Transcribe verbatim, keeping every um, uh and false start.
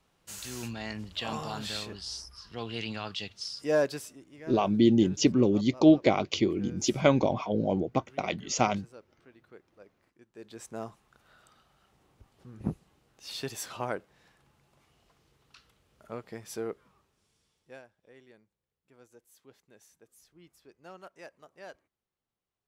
Do man, jump oh, on those shit. rotating objects. Yeah, just, you gotta, 南面連接路以高架橋連接香港口岸和北大嶼山。They just now. Hmm. This shit is hard. Okay, so yeah, alien, give us that swiftness, that sweet sweet. No, not yet, not yet.